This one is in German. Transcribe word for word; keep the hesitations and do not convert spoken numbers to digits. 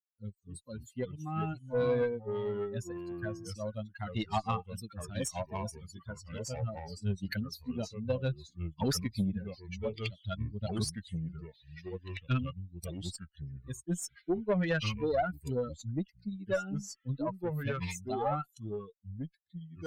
äh, Fußballfirma, äh, erste F C Kaiserslautern, K G A A, also das heißt, der erste F C Kaiserslautern hat äh, wie ganz viele andere ausgegliedert, Sportabteilung wurde ausgegliedert. Ähm, es ist ungeheuer schwer für Mitglieder und auch für Fans da, für Mitglieder